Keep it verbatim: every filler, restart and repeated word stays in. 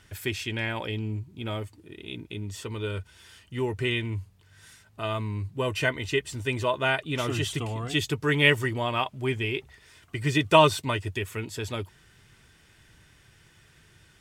fishing out in, you know, in, in some of the European um, World Championships and things like that, you know, True just story. to just to bring everyone up with it, because it does make a difference. There's no...